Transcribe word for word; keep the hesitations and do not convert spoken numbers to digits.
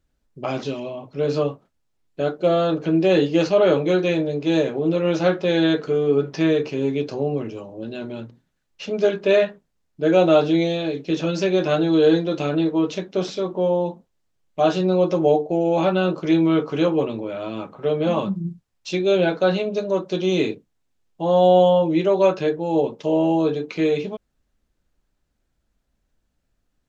맞아. 그래서 약간, 근데 이게 서로 연결되어 있는 게 오늘을 살 때 그 은퇴 계획이 도움을 줘. 왜냐면 힘들 때 내가 나중에 이렇게 전 세계 다니고 여행도 다니고 책도 쓰고 맛있는 것도 먹고 하는 그림을 그려보는 거야. 그러면 음, 지금 약간 힘든 것들이, 어, 위로가 되고 더 이렇게 힘을